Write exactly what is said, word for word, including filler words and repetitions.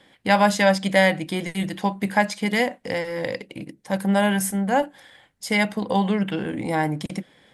Yavaş yavaş giderdi, gelirdi. Top birkaç kere e, takımlar arasında şey yapıl olurdu yani, gidip